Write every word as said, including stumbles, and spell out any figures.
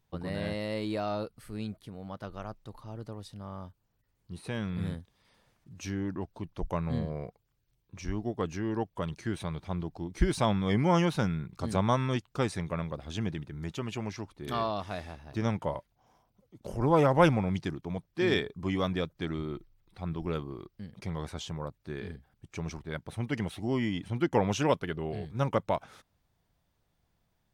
ね, ねいや雰囲気もまたガラッと変わるだろうしな。にせんじゅうろくとかの、うんじゅうごかじゅうろくかに Q さんの単独 Q さんの エムワン 予選かザマンのいっかい戦かなんかで初めて見てめちゃめちゃ面白くて、あ、はいはいはい、でなんかこれはやばいものを見てると思って、うん、ブイワン でやってる単独ライブ見学させてもらって、うん、めっちゃ面白くて、やっぱその時もすごいその時から面白かったけど、うん、なんかやっぱ